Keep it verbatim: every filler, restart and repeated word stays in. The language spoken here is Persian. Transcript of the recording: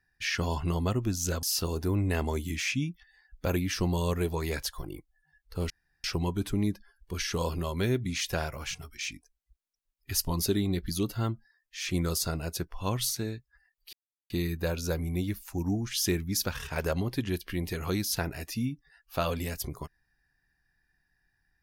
شاهنامه رو به زبان ساده و نمایشی برای شما روایت کنیم تا شما بتونید با شاهنامه بیشتر آشنا بشید. اسپانسر این اپیزود هم شینا صنعت پارس که در زمینه فروش، سرویس و خدمات جت پرینترهای صنعتی فعالیت میکنه.